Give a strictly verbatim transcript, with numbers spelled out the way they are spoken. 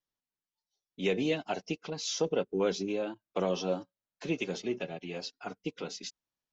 Hi havia articles sobre poesia, prosa, crítiques literàries, articles històrics.